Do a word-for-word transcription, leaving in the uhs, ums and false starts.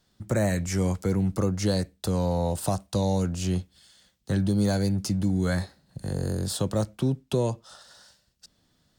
pregio per un progetto fatto oggi nel duemilaventidue, eh, soprattutto